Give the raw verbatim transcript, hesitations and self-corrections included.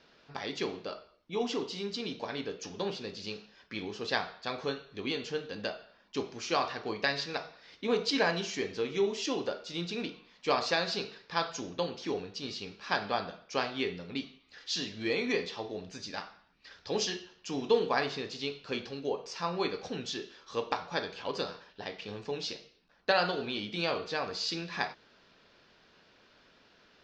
白酒的优秀基金经理管理的主动型的基金，比如说像张坤、刘彦春等等，就不需要太过于担心了。因为既然你选择优秀的基金经理，就要相信他主动替我们进行判断的专业能力是远远超过我们自己的。同时，主动管理型的基金可以通过仓位的控制和板块的调整啊，来平衡风险。当然呢，我们也一定要有这样的心态。